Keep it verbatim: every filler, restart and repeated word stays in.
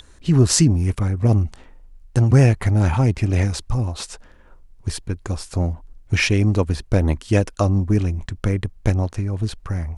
He will see me if I run. Then where can I hide till he has passed?" whispered Gaston, ashamed of his panic, yet unwilling to pay the penalty of his prank.